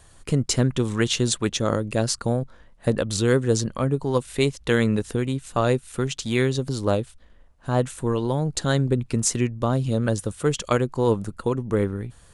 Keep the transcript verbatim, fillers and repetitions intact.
contempt of riches, which our Gascon had observed as an article of faith during the thirty-five first years of his life, had for a long time been considered by him as the first article of the code of bravery.